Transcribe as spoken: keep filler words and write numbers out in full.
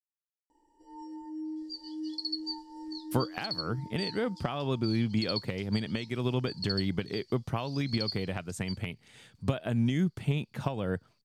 forever, and it would probably be okay. I mean, it may get a little bit dirty, but it would probably be okay to have the same paint. But a new paint color